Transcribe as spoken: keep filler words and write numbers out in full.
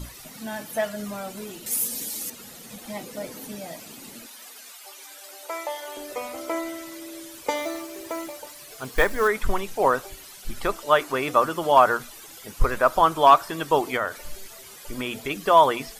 Not seven more weeks. You can't quite see it. On February twenty-fourth, he took Lightwave out of the water and put it up on blocks in the boatyard. He made big dollies